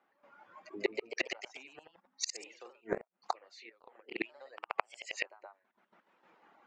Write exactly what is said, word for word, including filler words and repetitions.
De este clasismo se hizo conocido como el himno de la paz y certamen.